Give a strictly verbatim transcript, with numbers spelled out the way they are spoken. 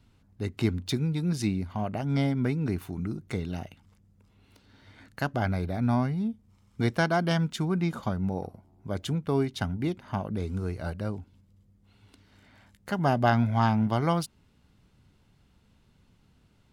để kiểm chứng những gì họ đã nghe mấy người phụ nữ kể lại. Các bà này đã nói, người ta đã đem Chúa đi khỏi mộ và chúng tôi chẳng biết họ để người ở đâu. Các bà bàng hoàng và lo